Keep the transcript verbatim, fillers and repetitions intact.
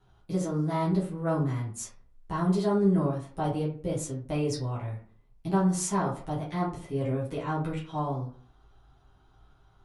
It is a land of romance, bounded on the north by the abyss of Bayswater, and on the south by the amphitheatre of the Albert Hall.